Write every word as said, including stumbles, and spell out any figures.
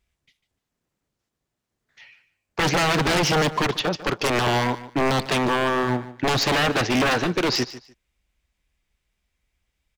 Pues la verdad ahí sí me corchas porque no, no tengo, no sé la verdad si lo hacen, pero sí